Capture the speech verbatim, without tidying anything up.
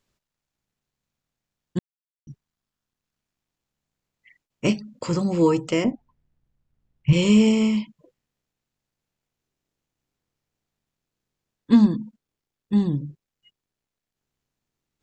え、子供を置いて？ええ、うん、うん。